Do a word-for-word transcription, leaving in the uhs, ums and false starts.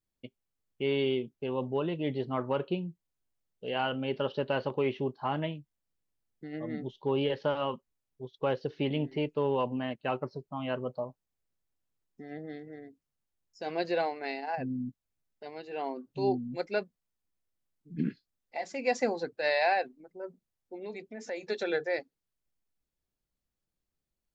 कि फिर वो बोले कि इट इज़ नॉट वर्किंग। तो यार मेरी तरफ से तो ऐसा कोई इशू था नहीं। हम्म अब हम्म उसको ही ऐसा उसको ऐसे फीलिंग हम्म थी, तो अब मैं क्या कर सकता हूँ यार, बताओ। हम्म हम्म हम्म, समझ रहा हूँ मैं यार। हम्म। समझ रहा हूँ तो हम्म। मतलब ऐसे कैसे हो सकता है यार, मतलब तुम लोग इतने सही तो चल रहे थे।